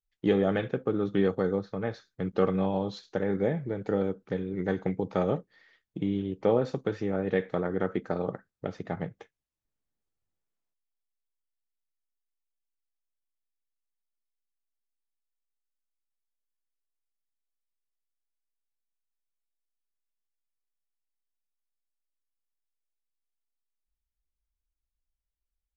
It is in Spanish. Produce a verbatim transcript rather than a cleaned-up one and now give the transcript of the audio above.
Y obviamente, pues los videojuegos son eso, entornos tres D dentro de- del, del computador y todo eso pues iba directo a la graficadora, básicamente.